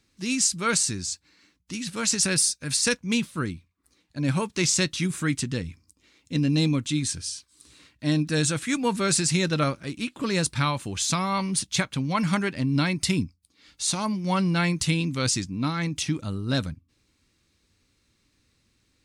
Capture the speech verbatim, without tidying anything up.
These verses, these verses has, have set me free, and I hope they set you free today, in the name of Jesus. And there's a few more verses here that are equally as powerful. Psalms chapter one hundred nineteen. Psalm one nineteen, verses nine to eleven.